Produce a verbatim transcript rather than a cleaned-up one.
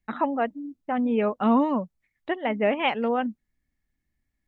Không có cho nhiều. Ồ, rất là giới hạn luôn.